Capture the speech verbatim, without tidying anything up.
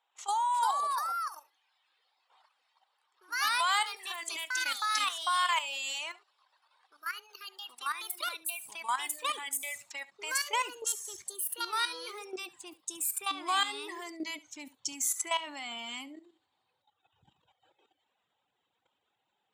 four, one hundred fifty-five, one hundred fifty-six, one hundred fifty-seven, one hundred fifty-seven,